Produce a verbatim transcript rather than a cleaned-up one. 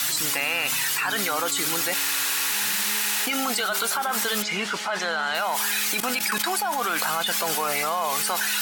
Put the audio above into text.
근데 다른 여러 질문들 이 문제가 또 사람들은 제일 급하잖아요. 이분이 교통사고를 당하셨던 거예요. 그래서